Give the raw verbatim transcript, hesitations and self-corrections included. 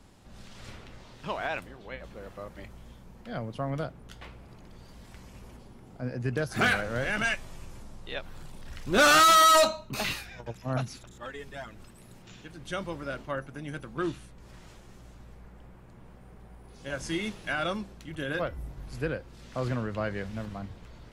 Oh, Adam, you're way up there above me. Yeah, what's wrong with that? I did Destiny right, right? Damn it! Yep. No! Oh, Guardian down. You have to jump over that part, but then you hit the roof. Yeah, see? Adam, you did it. What? Just did it. I was gonna revive you. Never mind.